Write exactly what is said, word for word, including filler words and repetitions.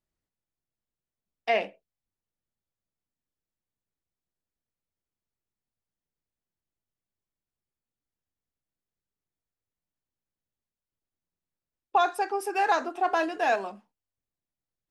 É. Pode ser considerado o trabalho dela.